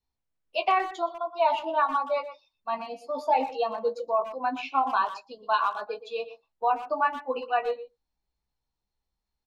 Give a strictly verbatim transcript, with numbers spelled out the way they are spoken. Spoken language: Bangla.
এটার জন্য কি আসলে আমাদের মানে সোসাইটি, আমাদের যে বর্তমান সমাজ কিংবা আমাদের যে বর্তমান পরিবারের